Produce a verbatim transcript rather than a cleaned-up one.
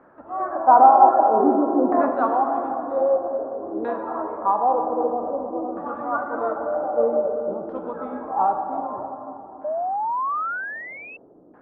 তারা অভিযোগ উঠেছে আওয়ামী লীগকে যে আবার পুনর্বাসন করার জন্য আসলে এই রাষ্ট্রপতি তিনি